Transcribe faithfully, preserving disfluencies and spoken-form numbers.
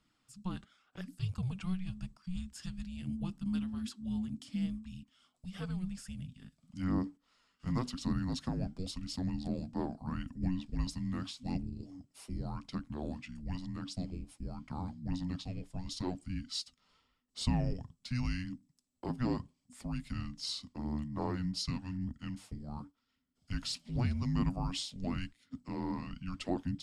But I think a majority of the creativity and what the metaverse will and can be, we haven't really seen it yet. Yeah, and that's exciting. That's kind of what Bowl City Summit is all about, right? What is what is the next level for technology? What is the next level for Durham? What is the next level for the Southeast? So, Teely, I've got three kids, uh, nine, seven, and four. Explain the metaverse like uh, you're talking